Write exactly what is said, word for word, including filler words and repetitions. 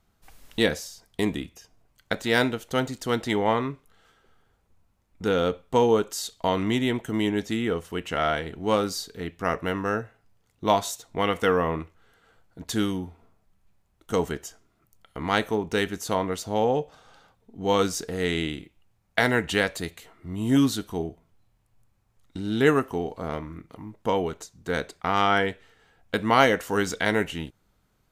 Yes, indeed. At the end of twenty twenty-one, the Poets on Medium community, of which I was a proud member, lost one of their own to COVID. Michael David Saunders Hall was a energetic, musical, lyrical um, poet that I admired for his energy.